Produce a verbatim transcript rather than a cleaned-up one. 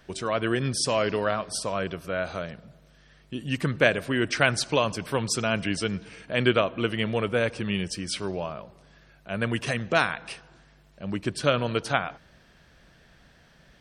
either inside or outside of their home. You can bet if we were transplanted from St Andrews and ended up living in one of their communities for a while, and then we came back and we could turn on the tap,